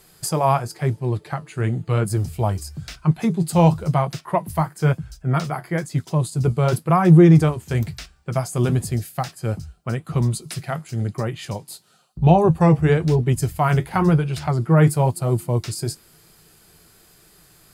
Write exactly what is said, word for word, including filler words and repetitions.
S L R is capable of capturing birds in flight, and people talk about the crop factor and that, that gets you close to the birds, but I really don't think that that's the limiting factor when it comes to capturing the great shots. More appropriate will be to find a camera that just has a great autofocus system